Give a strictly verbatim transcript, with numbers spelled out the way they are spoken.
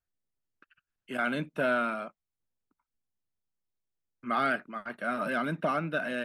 يعني انت معاك معاك آه، يعني انت عندك